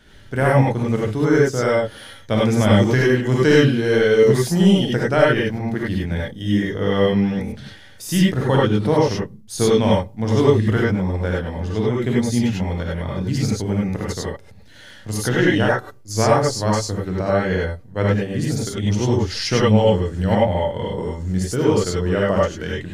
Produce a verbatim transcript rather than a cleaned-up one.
Прямо конвертується, там, не знаю, готель, готель Русні і так далі, і тому подібне. І ем, всі приходять до того, що все одно, можливо, гібридними моделями, можливо, якимось іншими моделями, але бізнес повинен працювати. Розкажи, як зараз у вас виглядає ведення бізнесу і, можливо, що нове в нього вмістилося, бо я бачу деякі